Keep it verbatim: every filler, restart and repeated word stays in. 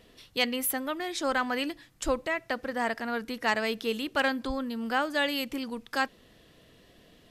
यांनी संगमनेर शहरामधील छोट्या टपरीधारकांवरती कारवाई केली, परंतु निमगाव जाळी येथील गुटखा